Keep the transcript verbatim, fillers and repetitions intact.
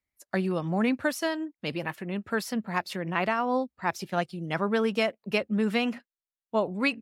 Are you a morning person? Maybe an afternoon person? Perhaps you're a night owl. Perhaps you feel like you never really get, get moving. Well, re-